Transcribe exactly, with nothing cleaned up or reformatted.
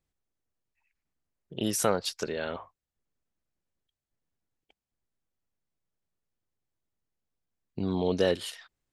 İyi sanatçıdır ya. Model.